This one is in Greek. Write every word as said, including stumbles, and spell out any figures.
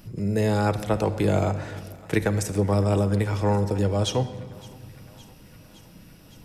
νέα άρθρα τα οποία βρήκαμε στη εβδομάδα, αλλά δεν είχα χρόνο να τα διαβάσω.